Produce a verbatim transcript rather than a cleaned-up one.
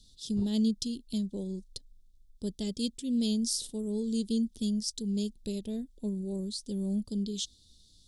humanity evolved, but that it remains for all living things to make better or worse their own condition.